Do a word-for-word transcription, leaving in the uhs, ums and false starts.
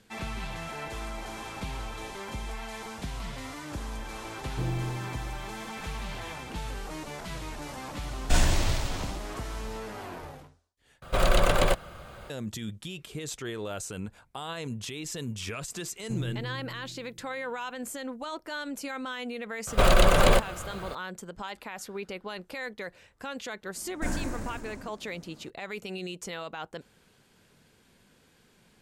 Welcome to Geek History Lesson. I'm Jason Justice Inman. And I'm Ashley Victoria Robinson. Welcome to your Mind University. You have stumbled onto the podcast where we take one character, construct, or super team from popular culture and teach you everything you need to know about them.